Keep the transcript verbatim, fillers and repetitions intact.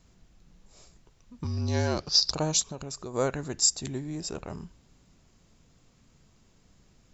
мне страшно разговаривать с телевизором